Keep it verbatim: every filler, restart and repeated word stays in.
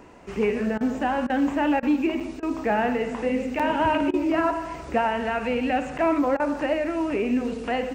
Per danza, danza la vighetto, cale ste scaraviglia, cala vela scambola pero e lo spezzo